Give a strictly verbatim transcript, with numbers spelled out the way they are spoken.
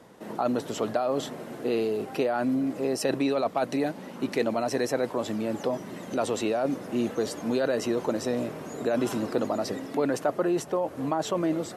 a nuestros soldados eh, que han eh, servido a la patria y que nos van a hacer ese reconocimiento la sociedad, y pues muy agradecido con ese gran distinción que nos van a hacer. Bueno, está previsto más o menos